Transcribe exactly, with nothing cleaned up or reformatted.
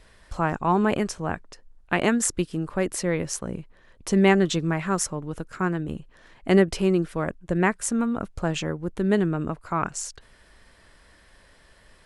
apply all my intellect, I am speaking quite seriously, to managing my household with economy, and obtaining for it the maximum of pleasure with the minimum of cost.